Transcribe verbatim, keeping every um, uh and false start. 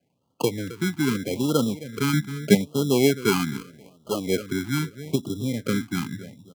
Comencé su dentadura musical con solo ocho años, cuando escribí su primera canción.